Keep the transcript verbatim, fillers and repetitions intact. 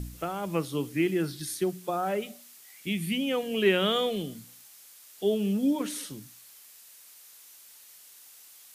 matava as ovelhas de seu pai e vinha um leão ou um urso